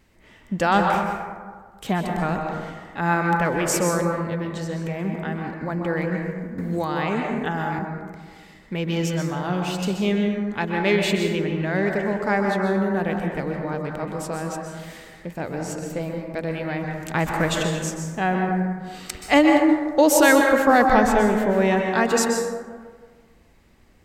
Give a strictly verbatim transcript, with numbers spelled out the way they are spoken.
dark counterpart um, that we saw in Avengers Endgame. I'm wondering why. Um, maybe as an homage to him. I don't know, maybe she didn't even know that Hawkeye was Ronin. I don't think that was widely publicised, if that was a thing. But anyway, I have questions. Um, and also, before I pass over for you, I just